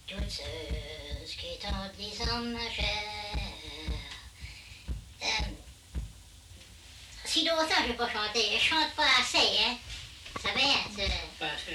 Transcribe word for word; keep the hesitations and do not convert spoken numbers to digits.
Toute ce qui t'en disant ma chère. Euh, si longtemps je n'ai pas chanté, je chante pas assez, hein. Ça va, hein,